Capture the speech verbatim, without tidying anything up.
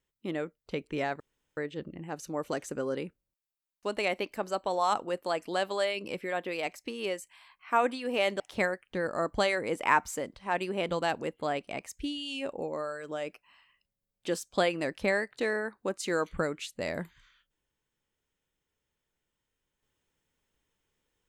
you know, take the average and, and have some more flexibility. One thing I think comes up a lot with like leveling, if you're not doing X P, is how do you handle a character or a player is absent? How do you handle that with like X P or like just playing their character? What's your approach there?